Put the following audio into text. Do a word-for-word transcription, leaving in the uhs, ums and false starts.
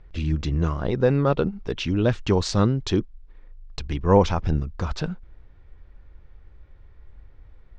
Do you deny, then, madam, that you left your son to... to be brought up in the gutter?"